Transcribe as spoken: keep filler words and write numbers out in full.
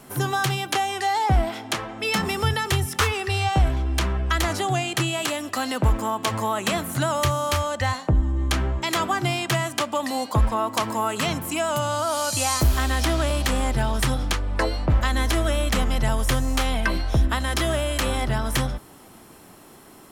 So mommy baby, me and me muna me scream yeah. And I just wait here yen kone boko boko yen slow da. And I want neighbors bobo mu koko koko yen tio yeah. And I just wait here da ozo. And I just wait there me da ozo ne. And I just wait here da ozo.